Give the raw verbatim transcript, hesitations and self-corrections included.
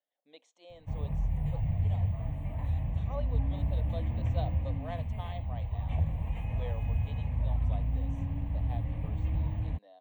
mixed in, so it's, you know, Hollywood really could have fudged this up, but we're at a time right now where we're getting films like this that have diversity in them.